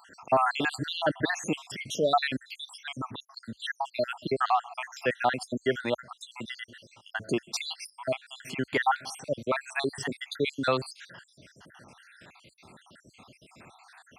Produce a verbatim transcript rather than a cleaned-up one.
Uh, he is not missing to try and read the book here on Wednesday nights and given the opportunity to teach a few gaps of Wednesdays in between those.